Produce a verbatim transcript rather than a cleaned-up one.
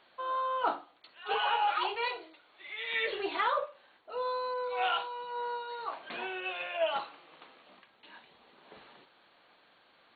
Oh! Steven? Should we help?